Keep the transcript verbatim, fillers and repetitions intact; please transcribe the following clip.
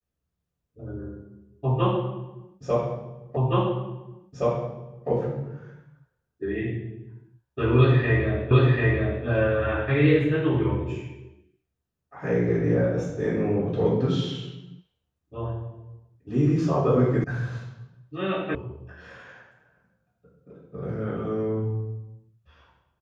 آه، حفرة. صح. حفرة. صح. حفرة. تمام. طيب أقول لك حاجة أقول لك حاجة أه حاجة ليها أسنان وما بيعضش. حاجة ليها أسنان وما بتعضش. أه. ليه ليه صعب أوي كده؟ لا لا حاجة. آه،